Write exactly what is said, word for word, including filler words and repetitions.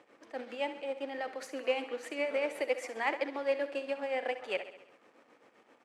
también eh, tienen la posibilidad inclusive de seleccionar el modelo que ellos eh, requieren.